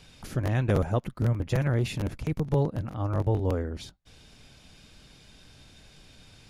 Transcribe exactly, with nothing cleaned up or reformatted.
Fernando helped groom a generation of capable and honorable lawyers.